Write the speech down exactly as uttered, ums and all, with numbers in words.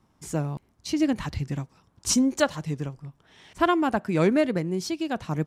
있어요. 취직은 다 되더라고요. 진짜 다 되더라고요. 사람마다 그 열매를 맺는 시기가 다를